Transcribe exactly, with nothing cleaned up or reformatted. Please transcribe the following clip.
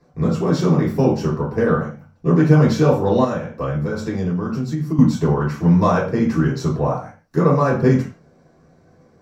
And that's why so many folks are preparing. They're becoming self-reliant by investing in emergency food storage from My Patriot Supply. Go to My Patriot.